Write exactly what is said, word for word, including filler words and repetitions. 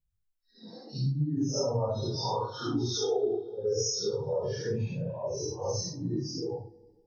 He is I want to talk to Saul as to our thinking about the possibility of